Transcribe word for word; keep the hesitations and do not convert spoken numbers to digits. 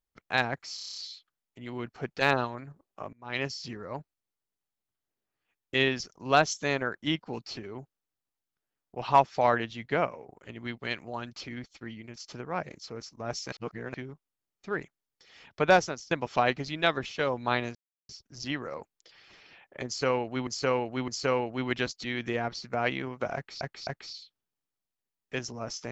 x, and you would put down a minus zero, is less than or equal to, well, how far did you go? And we went one, two, three units to the right. So it's less than or equal to three. But that's not simplified because you never show minus zero. And so we would so we would so we would just do the absolute value of x, x, x is less than